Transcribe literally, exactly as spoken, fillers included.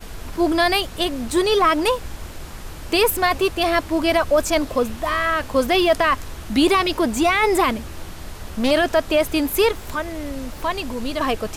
पुग्न नै एक जुनी लाग्ने? त्यसमाथि त्यहाँ पुगेर ओछ्यान खोज्दा खोज्दै यता बिरामीको ज्यान जाने। मेरो त त्यस दिन शिर फनफनी घुमिरहेको थियो।